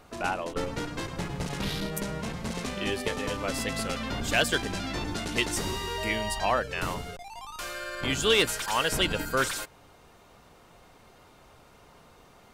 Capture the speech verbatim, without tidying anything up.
battle, though. You just get damaged by six, so Chester can hit some goons hard now. Usually it's honestly the first